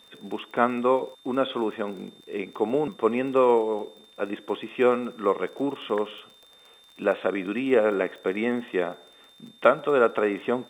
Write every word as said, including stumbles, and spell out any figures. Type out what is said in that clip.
buscando una solución en común, poniendo a disposición los recursos, la sabiduría, la experiencia, tanto de la tradición